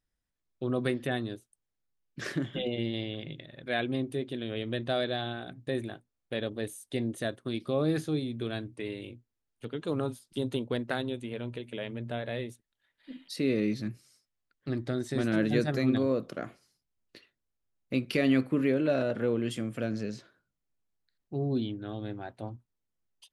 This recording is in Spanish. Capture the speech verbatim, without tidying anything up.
unos veinte años. Eh, realmente quien lo había inventado era Tesla, pero pues quien se adjudicó eso y durante, yo creo que unos ciento cincuenta años dijeron que el que lo había inventado era Edison. Sí, dicen. Entonces, Bueno, a tú ver, yo lánzame una. tengo otra. ¿En qué año ocurrió la Revolución Francesa? Uy, no, me mató.